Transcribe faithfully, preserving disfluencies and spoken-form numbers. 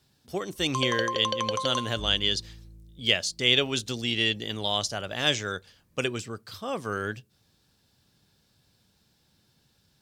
Important thing here, and, and what's not in the headline is, yes, data was deleted and lost out of Azure, but it was recovered